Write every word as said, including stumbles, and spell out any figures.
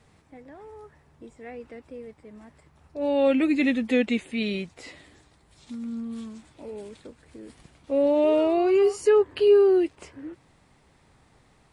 Hello. He's very dirty with the mud. Oh, look at your little dirty feet. Mm. Oh, so cute. Oh, you're so cute. Mm-hmm.